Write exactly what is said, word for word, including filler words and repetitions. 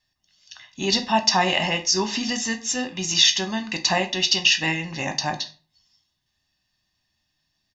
Jede Partei erhält so viele Sitze, wie sie Stimmen geteilt durch den Schwellenwert hat.